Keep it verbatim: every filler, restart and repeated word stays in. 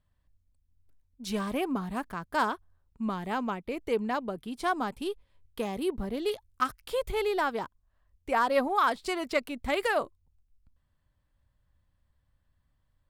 જ્યારે મારા કાકા મારા માટે તેમના બગીચામાંથી કેરી ભરેલી આખી થેલી લાવ્યા ત્યારે હું આશ્ચર્યચકિત થઈ ગયો.